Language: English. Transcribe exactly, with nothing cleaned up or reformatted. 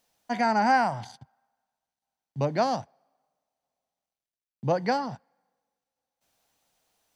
that kind of house. But God. But God.